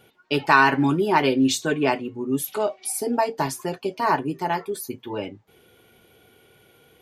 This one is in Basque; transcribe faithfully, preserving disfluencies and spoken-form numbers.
eta harmoniaren historiari buruzko zenbait azterketa argitaratu zituen.